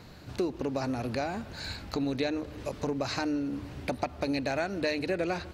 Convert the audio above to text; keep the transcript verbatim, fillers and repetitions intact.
Itu perubahan harga, kemudian perubahan tempat pengedaran, dan yang ketiga adalah